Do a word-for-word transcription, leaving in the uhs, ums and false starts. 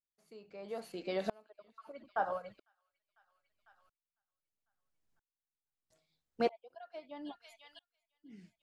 Sí, que ellos sí, que ellos son los que los criticadores. Mira, yo creo que yo ni